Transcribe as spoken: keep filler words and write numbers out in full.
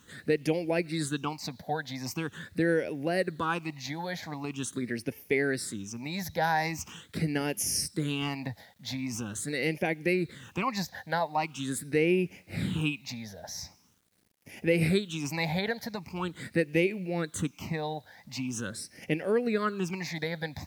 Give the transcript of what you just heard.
that don't like Jesus, that don't support Jesus. They're, they're led by the Jewish religious leaders, the Pharisees. And these guys cannot stand Jesus. And in fact, they, they don't just not like Jesus, they hate Jesus. They hate Jesus, and they hate him to the point that they want to kill Jesus. And early on in his ministry, they have been